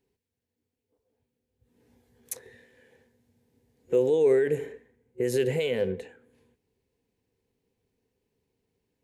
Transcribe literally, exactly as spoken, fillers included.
The Lord is at hand.